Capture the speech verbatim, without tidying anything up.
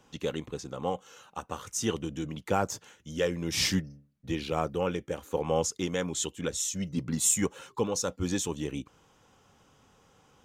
dit Karim précédemment, à partir de deux mille quatre, il y a une chute déjà dans les performances et même ou surtout la suite des blessures commence à peser sur Vieri.